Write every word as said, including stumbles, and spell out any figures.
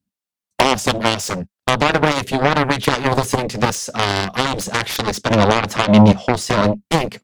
Awesome, awesome. Uh, by the way, if you want to reach out, you're listening to this. Uh, I'm actually spending a lot of time in the Wholesaling Incorporated